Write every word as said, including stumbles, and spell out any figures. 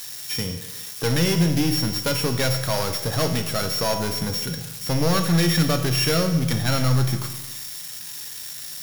Sheen. There may even be some special guest callers to help me try to solve this mystery. For more information about this show, you can head on over to